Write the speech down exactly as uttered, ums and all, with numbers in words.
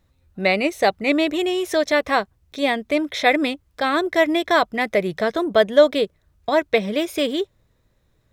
मैंने सपने में भी नहीं सोचा था कि अंतिम क्षण में काम करने का अपना तरीका तुम बदलोगे और पहले से ही।